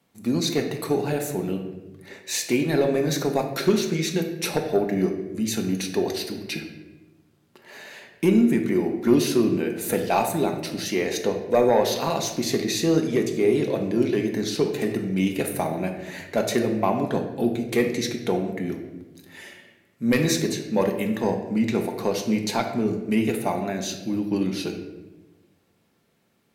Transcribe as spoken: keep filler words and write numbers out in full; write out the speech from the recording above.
Videnskab punktum d k har jeg fundet. Stenaldermennesker var kødspisende toprovdyr, viser nyt stort studie. Inden vi blev blødsødende falafelentusiaster, var vores art specialiseret i at jage og nedlægge den såkaldte megafauna, der tæller mammutter og gigantiske dovendyr. Mennesket måtte ændre middelalderkosten i takt med megafaunaens udryddelse.